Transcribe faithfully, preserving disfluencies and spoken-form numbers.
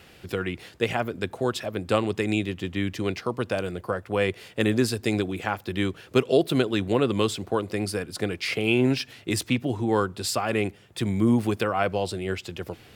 thirty. They haven't, the courts haven't done what they needed to do to interpret that in the correct way, and it is a thing that we have to do. But ultimately, one of the most important things that is going to change is people who are deciding to move with their eyeballs and ears to different